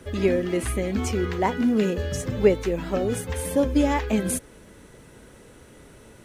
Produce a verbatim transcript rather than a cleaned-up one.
You're listening to Latin Waves with your hosts, Sylvia and